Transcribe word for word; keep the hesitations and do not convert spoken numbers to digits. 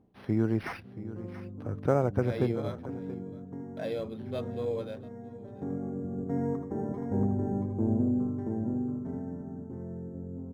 فيوري اتفرجت له على كذا فيلم ايوه برضه. ايوه بالظبط هو ده.